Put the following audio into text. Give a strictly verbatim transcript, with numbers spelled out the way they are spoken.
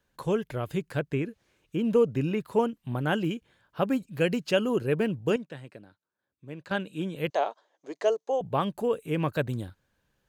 ᱠᱷᱚᱞ ᱴᱨᱟᱯᱷᱤᱠ ᱠᱷᱟᱹᱛᱤᱨ ᱤᱧ ᱫᱚ ᱫᱤᱞᱞᱤ ᱠᱷᱚᱱ ᱢᱟᱱᱟᱞᱤ ᱦᱟᱹᱵᱤᱡ ᱜᱟᱹᱰᱤ ᱪᱟᱹᱞᱩ ᱨᱮᱵᱮᱱ ᱵᱟᱹᱧ ᱛᱟᱦᱮᱸ ᱠᱟᱱᱟ, ᱢᱮᱱᱠᱷᱟᱱ ᱤᱧ ᱮᱴᱟᱜ ᱵᱤᱠᱚᱞᱯᱚ ᱵᱟᱝ ᱠᱚ ᱮᱢ ᱟᱠᱟᱫᱤᱧᱟᱹ ᱾